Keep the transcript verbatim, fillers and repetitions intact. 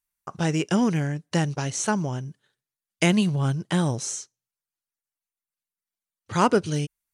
by the owner than by someone, anyone else. Probably